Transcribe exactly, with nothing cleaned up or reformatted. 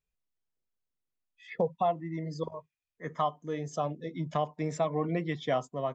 Şopar dediğimiz o e, tatlı insan, e, tatlı insan rolüne geçiyor aslında